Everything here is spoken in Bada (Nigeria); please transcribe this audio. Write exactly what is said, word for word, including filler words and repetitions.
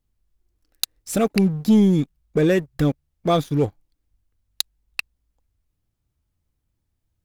Sanakun gin bɛlɛ dan kpansu lɔ